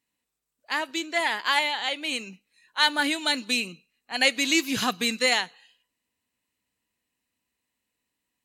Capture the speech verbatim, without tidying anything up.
I have been there. I, I mean, I'm a human being, and I believe you have been there.